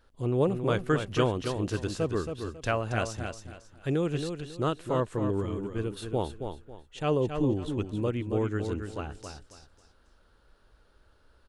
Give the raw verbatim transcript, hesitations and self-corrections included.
On one of my first jaunts into the suburbs of Tallahassee, I noticed, not far from the road, a bit of swamp, shallow pools with muddy borders and flats.